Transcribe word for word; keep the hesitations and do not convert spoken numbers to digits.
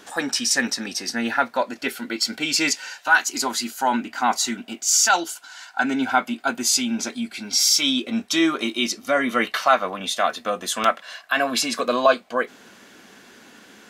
twenty centimetres. Now you have got the different bits and pieces. That is obviously from the cartoon itself, and then you have the other scenes that you can see and do. It is very, very clever when you start to build this one up, and obviously it's got the light brick.